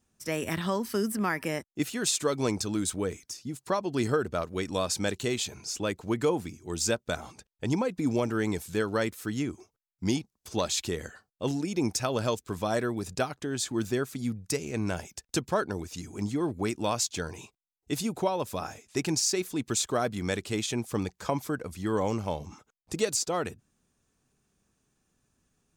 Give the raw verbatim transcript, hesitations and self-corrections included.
Today at Whole Foods Market. If you're struggling to lose weight, you've probably heard about weight loss medications like Wegovy or Zepbound, and you might be wondering if they're right for you. Meet PlushCare, a leading telehealth provider with doctors who are there for you day and night to partner with you in your weight loss journey. If you qualify, they can safely prescribe you medication from the comfort of your own home. To get started,